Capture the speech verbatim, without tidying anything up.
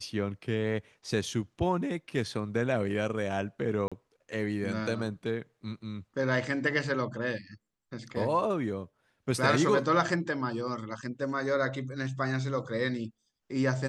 que se supone que son de la vida real, pero evidentemente... No. Mm -mm. Pero hay gente que se lo cree. Es que... Obvio. Pues claro, te digo... sobre todo la gente mayor. La gente mayor aquí en España se lo creen y, y hacen